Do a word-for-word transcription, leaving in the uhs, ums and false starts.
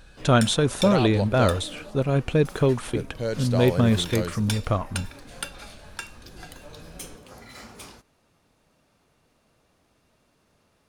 I'm so thoroughly embarrassed that I pled cold feet and made my escape from the apartment.